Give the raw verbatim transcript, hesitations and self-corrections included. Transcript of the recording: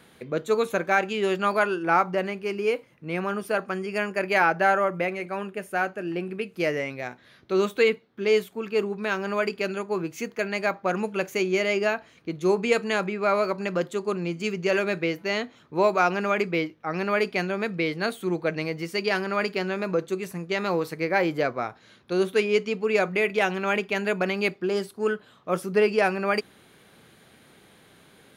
बच्चों को सरकार की योजनाओं का लाभ देने के लिए नियमानुसार पंजीकरण करके आधार और बैंक अकाउंट के साथ लिंक भी किया जाएगा। तो दोस्तों ये प्ले स्कूल के रूप में आंगनवाड़ी केंद्रों को विकसित करने का प्रमुख लक्ष्य ये रहेगा कि जो भी अपने अभिभावक अपने बच्चों को निजी विद्यालयों में भेजते हैं वो अब आंगनवाड़ी भेज आंगनवाड़ी केंद्रों में भेजना शुरू कर देंगे, जिससे कि आंगनवाड़ी केंद्रों में बच्चों की संख्या में हो सकेगा इजाफा। तो दोस्तों ये थी पूरी अपडेट कि आंगनवाड़ी केंद्र बनेंगे प्ले स्कूल और सुधरेगी आंगनवाड़ी